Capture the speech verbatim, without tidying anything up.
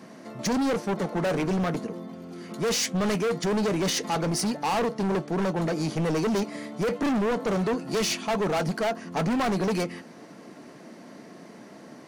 Junior photo ಕೂಡ reveal ಮಾಡಿದ್ರು. ಯಶ್ ಮನೆಗೆ ಜೂನಿಯರ್ ಯಶ್ ಆಗಮಿಸಿ ಆರು ತಿಂಗಳು ಪೂರ್ಣಗೊಂಡ ಈ ಹಿನ್ನೆಲೆಯಲ್ಲಿ ಏಪ್ರಿಲ್ ಮೂವತ್ತರಂದು ಯಶ್ ಹಾಗೂ ರಾಧಿಕಾ ಅಭಿಮಾನಿಗಳಿಗೆ